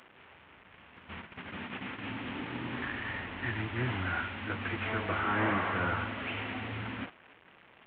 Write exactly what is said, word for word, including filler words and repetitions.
And again, the, the picture behind the